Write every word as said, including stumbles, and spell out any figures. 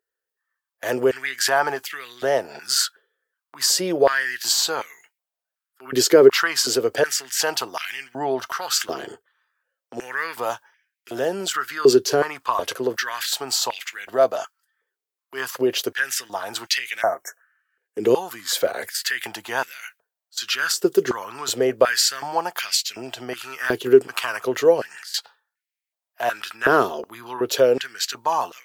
And when we examine it through a lens, we see why it is so. For we discover traces of a penciled center line and ruled cross line. Moreover, the lens reveals a tiny particle of Draftsman's soft red rubber, with which the pencil lines were taken out. And all these facts, taken together, suggest that the drawing was made by someone accustomed to making accurate mechanical drawings. And now we will return to Mister Barlow.